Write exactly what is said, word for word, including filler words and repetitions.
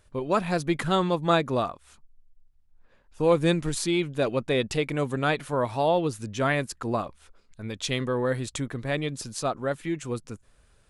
But what has become of my glove?" Thor then perceived that what they had taken overnight for a hall was the giant's glove, and the chamber where his two companions had sought refuge was the